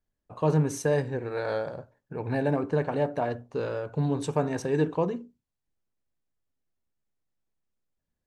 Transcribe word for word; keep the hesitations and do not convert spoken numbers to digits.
كاظم الساهر، آه، الأغنية اللي أنا قلت لك عليها بتاعت آه، كن منصفا يا سيدي القاضي.